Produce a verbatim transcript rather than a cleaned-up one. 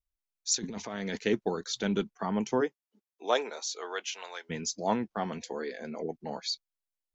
signifying a cape or extended promontory. Langness originally means long promontory in Old Norse.